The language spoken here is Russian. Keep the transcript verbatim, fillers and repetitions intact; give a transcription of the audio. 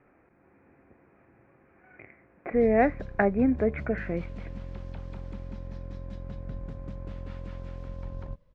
си эс один точка шесть.